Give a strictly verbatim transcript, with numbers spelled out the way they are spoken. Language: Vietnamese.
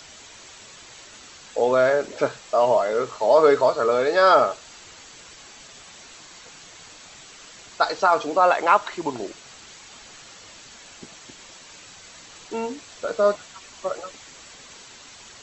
Ok, tao hỏi khó, hơi khó trả lời đấy nhá. Tại sao chúng ta lại ngáp khi buồn ngủ? Ừ, tại sao chúng ta lại ngáp?